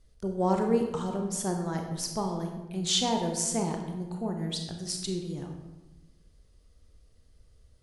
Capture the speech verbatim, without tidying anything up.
The watery autumn sunlight was falling, and shadows sat in the corners of the studio.